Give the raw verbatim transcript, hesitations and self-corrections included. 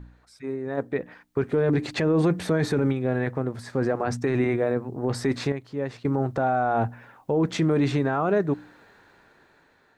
Sim, né? pe- Porque eu lembro que tinha duas opções, se eu não me engano, né? Quando você fazia a Master League, né? Você tinha que, acho que, montar ou o time original, né? Do